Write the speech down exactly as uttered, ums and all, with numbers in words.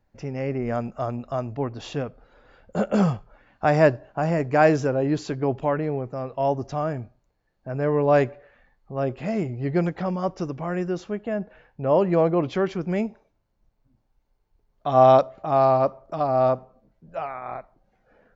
nineteen eighty on, on, on board the ship. I had I had guys that I used to go partying with on, all the time, and they were like, like, hey, you're going to come out to the party this weekend? No, you want to go to church with me? Uh, uh, uh, uh,